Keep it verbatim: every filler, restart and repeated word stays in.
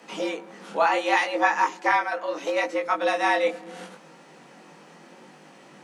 وأن يعرف أحكام الأضحية قبل ذلك.